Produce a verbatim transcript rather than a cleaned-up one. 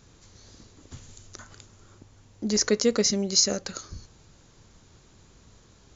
дискотека семидесятых